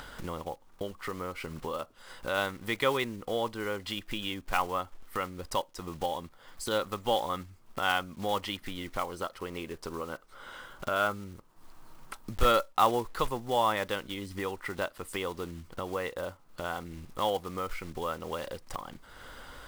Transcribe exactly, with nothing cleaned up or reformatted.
you know, ultra motion blur. Um, they go in order of G P U power from the top to the bottom. So at the bottom, um, more G P U power is actually needed to run it. Um, but I will cover why I don't use the ultra depth of field in a later, um, or the motion blur in a later time.